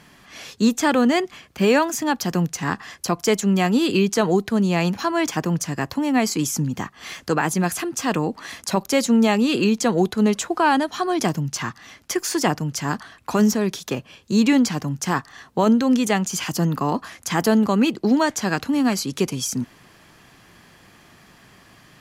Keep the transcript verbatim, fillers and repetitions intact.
이 차로는 대형 승합 자동차, 적재 중량이 일 점 오 톤 이하인 화물 자동차가 통행할 수 있습니다. 또 마지막 삼 차로, 적재 중량이 일 점 오 톤을 초과하는 화물 자동차, 특수 자동차, 건설 기계, 이륜 자동차, 원동기 장치 자전거, 자전거 및 우마차가 통행할 수 있게 돼 있습니다.